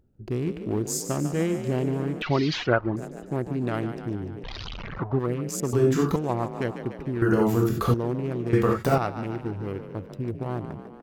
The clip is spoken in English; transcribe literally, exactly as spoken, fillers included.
Date was Sunday, January twenty-seventh, twenty nineteen. A gray cylindrical object appeared over the Colonia Libertad neighborhood of Tijuana.